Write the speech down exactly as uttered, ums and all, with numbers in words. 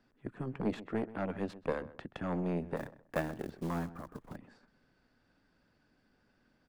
You come to me straight out of his bed to tell me that that is my proper place.